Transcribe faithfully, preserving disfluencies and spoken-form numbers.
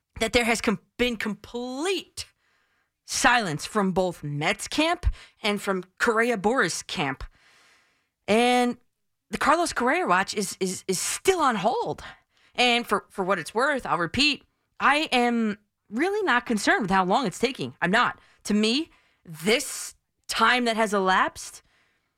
that there has com- been complete silence from both Mets camp and from Correa Boras camp. And the Carlos Correa watch is is is still on hold. And for, for what it's worth, I'll repeat, I am really not concerned with how long it's taking. I'm not. To me, this time that has elapsed